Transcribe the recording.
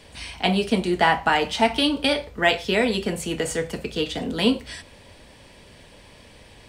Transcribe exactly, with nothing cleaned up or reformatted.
And you can do that by checking it right here. You can see the certification link.